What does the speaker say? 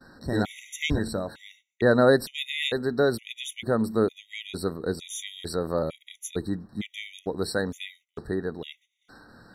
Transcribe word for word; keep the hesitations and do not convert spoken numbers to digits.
You know, yourself. Yeah, no, it's it, it does it becomes the of as of uh, like you, you the same thing repeatedly.